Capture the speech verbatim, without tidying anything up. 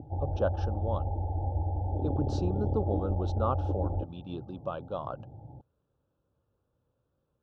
Objection one. It would seem that the woman was not formed immediately by God.